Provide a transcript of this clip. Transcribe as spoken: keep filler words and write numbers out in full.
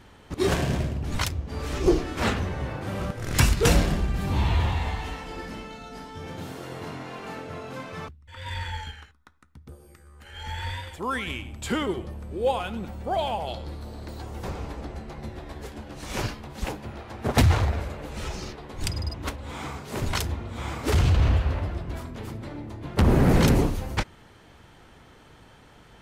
Three, two, one, brawl!